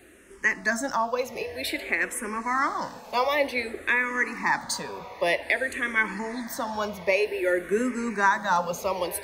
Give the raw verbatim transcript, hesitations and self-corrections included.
that doesn't always mean we should have some of our own. Now, mind you, I already have two, but every time I hold someone's baby or goo goo gaga with someone's